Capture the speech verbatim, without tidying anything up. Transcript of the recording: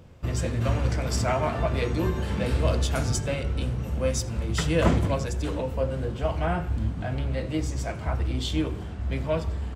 They said they don't want to come to Sarawak. What they do, they got a chance to stay in West Malaysia because they still offer them the job, man. Mm-hmm. I mean, that this is a part of the issue because